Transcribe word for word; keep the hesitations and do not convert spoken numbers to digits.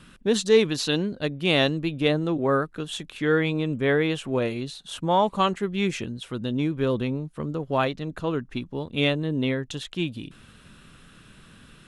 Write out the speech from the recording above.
Miss Davison again began the work of securing in various ways small contributions for the new building from the white and colored people in and near Tuskegee.